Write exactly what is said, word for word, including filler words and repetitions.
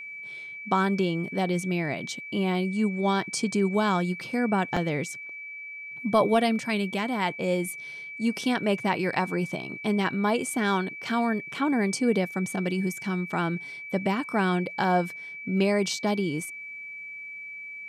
bonding that is marriage, and you want to do well, you care about others. But what I'm trying to get at is you can't make that your everything. And that might sound counter, counterintuitive from somebody who's come from the background of marriage studies